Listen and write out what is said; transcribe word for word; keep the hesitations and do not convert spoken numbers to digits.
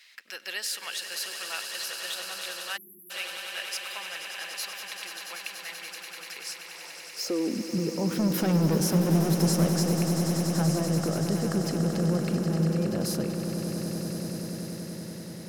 that there is so much of this overlap is that there's an underlying thing that is common, and it's often to do with working memory difficulties. So we often find that somebody who's dyslexic has either got a difficulty with their working memory, that's like